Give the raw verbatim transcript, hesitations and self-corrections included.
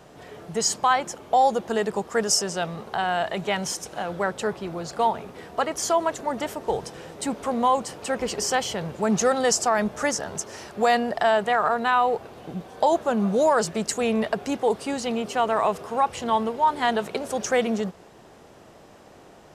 despite all the political criticism uh, against uh, where Turkey was going. But it's so much more difficult to promote Turkish accession when journalists are imprisoned, when uh, there are now open wars between uh, people accusing each other of corruption on the one hand, of infiltrating